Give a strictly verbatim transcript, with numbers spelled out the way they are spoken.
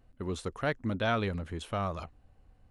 It was the cracked medallion of his father.